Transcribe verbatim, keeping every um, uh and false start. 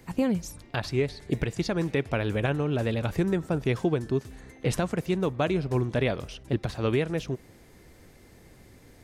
Así es, y precisamente para el verano la Delegación de Infancia y Juventud está ofreciendo varios voluntariados. El pasado viernes un